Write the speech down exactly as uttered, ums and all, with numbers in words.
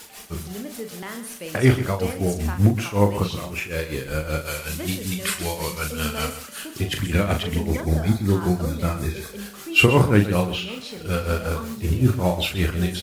Eigenlijk al voor moet zorgen als jij uh, uh, niet, niet voor een uh, inspiratie, maar ook voor een meeting wil komen gedaan is. Zorg dat je als, uh, in ieder geval als veganist